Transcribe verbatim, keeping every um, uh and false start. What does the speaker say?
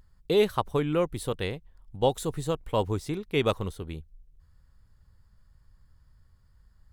এই সাফল্যৰ পিছতে বক্স অফিচত ফ্লপ হৈছিল কেইবাখনো ছবি।